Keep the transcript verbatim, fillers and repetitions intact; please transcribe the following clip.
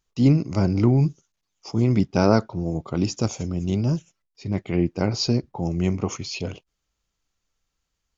Tin Man Lun fue invitada como vocalista femenina sin acreditarse como miembro oficial.